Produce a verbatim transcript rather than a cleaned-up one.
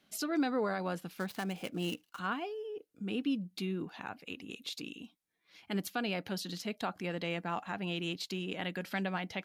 still remember where I was the first time it hit me. I maybe do have A D H D. And it's funny, I posted a TikTok the other day about having A D H D, and a good friend of mine texted